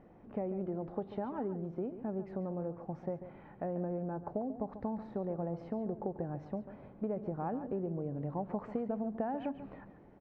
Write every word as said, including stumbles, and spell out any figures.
qui a eu des entretiens à l'Élysée avec son homologue français Emmanuel Macron portant sur les relations de coopération bilatérale et les moyens de les renforcer davantage.